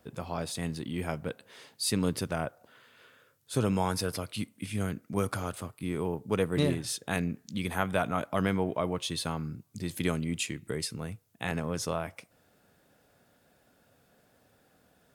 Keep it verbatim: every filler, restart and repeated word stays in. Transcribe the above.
the higher standards that you have, but similar to that sort of mindset, it's like, you, if you don't work hard, fuck you, or whatever it yeah. is. And you can have that. And I, I remember I watched this um this video on YouTube recently, and it was like,